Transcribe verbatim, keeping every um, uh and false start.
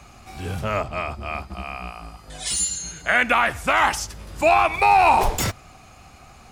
And I thirst for more!